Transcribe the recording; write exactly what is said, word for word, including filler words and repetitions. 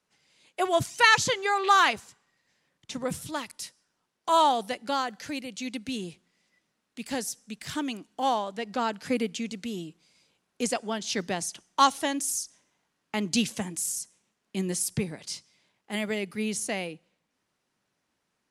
It will fashion your life to reflect all that God created you to be, because becoming all that God created you to be is at once your best offense and defense in the Spirit. And everybody agrees, say,